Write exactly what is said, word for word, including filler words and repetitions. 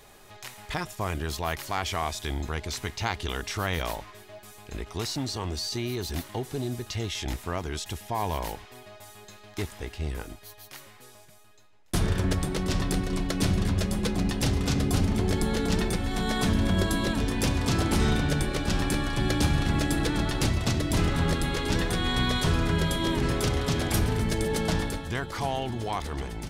Pathfinders like Flash Austin break a spectacular trail, and it glistens on the sea as an open invitation for others to follow, if they can. They're called watermen.